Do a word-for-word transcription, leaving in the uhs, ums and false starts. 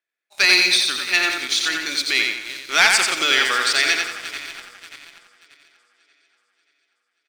Things through him who strengthens me. That's a familiar verse, ain't it?